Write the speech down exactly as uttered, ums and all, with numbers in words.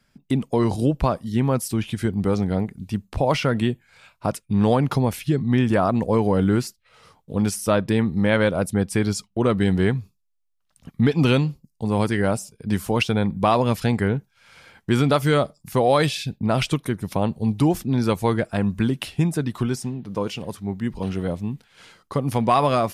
in Europa jemals durchgeführten Börsengang. Die Porsche A G hat neun Komma vier Milliarden Euro erlöst und ist seitdem mehr wert als Mercedes oder B M W. Mittendrin unser heutiger Gast, die Vorständin Barbara Frenkel. Wir sind dafür für euch nach Stuttgart gefahren und durften in dieser Folge einen Blick hinter die Kulissen der deutschen Automobilbranche werfen. Konnten von Barbara